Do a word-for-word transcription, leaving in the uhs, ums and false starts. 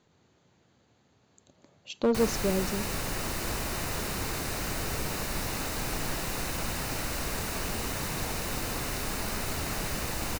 что за связи